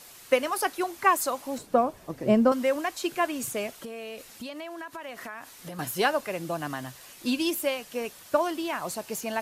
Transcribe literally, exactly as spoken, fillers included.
Tenemos aquí un caso justo okay. en donde una chica dice que tiene una pareja demasiado querendona, mana, y dice que todo el día, o sea, que si en la